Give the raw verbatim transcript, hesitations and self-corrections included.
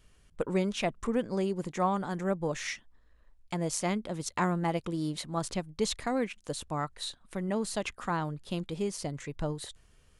But Wrinch had prudently withdrawn under a bush, and the scent of its aromatic leaves must have discouraged the sparks, for no such crown came to his sentry post.